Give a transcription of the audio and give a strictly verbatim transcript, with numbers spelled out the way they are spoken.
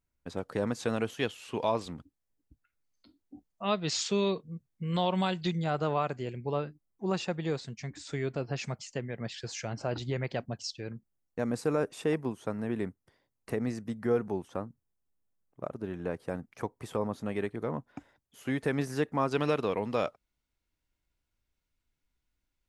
Mesela kıyamet senaryosu ya, su az mı? Abi su normal dünyada var diyelim. Bula, ulaşabiliyorsun çünkü suyu da taşımak istemiyorum açıkçası şu an. Sadece yemek yapmak istiyorum. Ya mesela şey bulsan, ne bileyim, temiz bir göl bulsan, vardır illa ki, yani çok pis olmasına gerek yok ama suyu temizleyecek malzemeler de var. Onu da